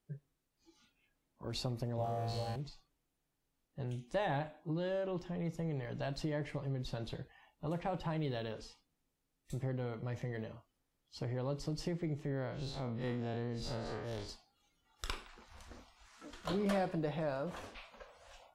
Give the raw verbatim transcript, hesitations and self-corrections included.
or something along those lines. And that little tiny thing in there, that's the actual image sensor. Now look how tiny that is compared to my fingernail. So here, let's let's see if we can figure out how big that image sensor is. We happen to have